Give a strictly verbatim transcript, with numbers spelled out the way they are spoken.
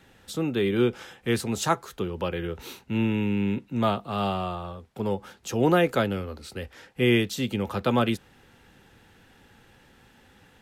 住んでいる、えー、その社区と呼ばれるうーん、まあ、あこの町内会のようなですね、えー、地域の塊